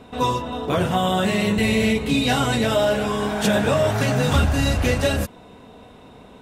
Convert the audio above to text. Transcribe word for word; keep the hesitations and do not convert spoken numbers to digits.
बढ़ाए ने किया यारो, चलो खिदमत के जज्बे